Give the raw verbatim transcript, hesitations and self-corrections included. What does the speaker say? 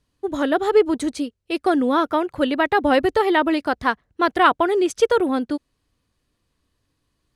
ମୁଁ ଭଲ ଭାବେ ବୁଝୁଛି, ଏକ ନୂଆ ଆକାଉଣ୍ଟ ଖୋଲିବାଟା ଭୟଭୀତ ହେଲା ଭଳି କଥା, ମାତ୍ର ଆପଣ ନିଶ୍ଚିତ ରୁହନ୍ତୁ।